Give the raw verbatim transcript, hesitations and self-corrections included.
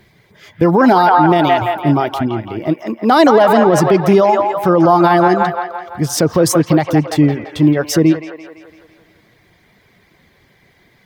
There were not many in my community. And nine eleven was a big deal for Long Island because it's so closely connected to, to New York City.